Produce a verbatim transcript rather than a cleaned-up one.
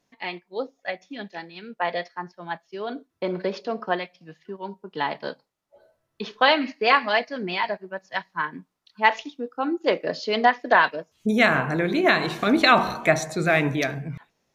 ein großes I T-Unternehmen bei der Transformation in Richtung kollektive Führung begleitet. Ich freue mich sehr, heute mehr darüber zu erfahren. Herzlich willkommen, Silke. Schön, dass du da bist. Ja, hallo Lea. Ich freue mich auch, Gast zu sein hier.